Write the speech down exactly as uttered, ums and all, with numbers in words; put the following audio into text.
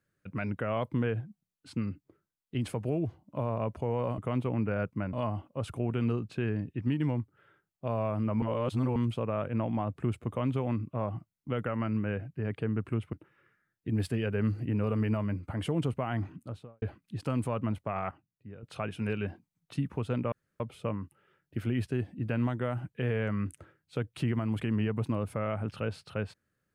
at man gør op med sådan ens forbrug, og prøver kontoen der, at man at, at skrue det ned til et minimum. Og når man også nu, så er der enormt meget plus på kontoen, og hvad gør man med det her kæmpe plus? Investere dem i noget, der minder om en pensionsopsparing, og så i stedet for, at man sparer de her traditionelle ti procent op, som de fleste i Danmark gør, øh, så kigger man måske mere på sådan noget fyrre, halvtreds, tres